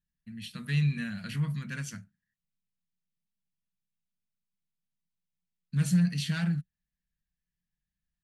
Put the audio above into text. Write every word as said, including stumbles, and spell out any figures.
مش طالبين اشوفها في مدرسه. مثلا الشعر.